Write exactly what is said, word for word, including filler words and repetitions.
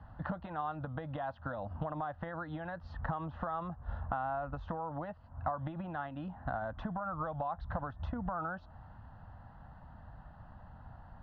cooking on the Big Gas Grill. One of my favorite units comes from uh, the store with our B B ninety. Uh, two burner grill box, covers two burners.